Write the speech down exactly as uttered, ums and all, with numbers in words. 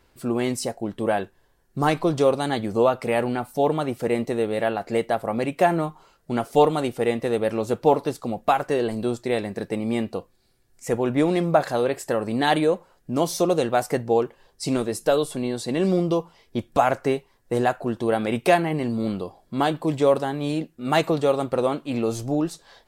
influencia cultural. Michael Jordan ayudó a crear una forma diferente de ver al atleta afroamericano, una forma diferente de ver los deportes como parte de la industria del entretenimiento. Se volvió un embajador extraordinario, no solo del básquetbol, sino de Estados Unidos en el mundo y parte de la cultura americana en el mundo. Michael Jordan y Michael Jordan, perdón, y los Bulls